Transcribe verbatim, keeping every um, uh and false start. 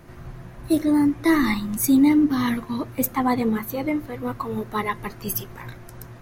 Eglantine, sin embargo, estaba demasiado enferma como para participar.